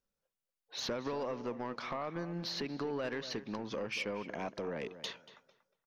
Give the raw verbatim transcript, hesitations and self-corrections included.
Several of the more common single-letter signals are shown at the right.